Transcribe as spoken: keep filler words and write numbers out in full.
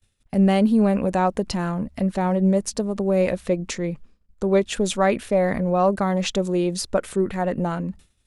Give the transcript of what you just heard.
And then he went without the town, and found in midst of the way a fig tree, the which was right fair and well garnished of leaves, but fruit had it none.